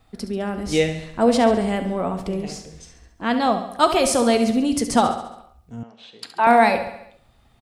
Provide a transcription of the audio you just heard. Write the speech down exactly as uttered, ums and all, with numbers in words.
to be honest. Yeah. I wish I would have had more off days. I know. Okay, so ladies, we need to talk. Oh, shit. All right.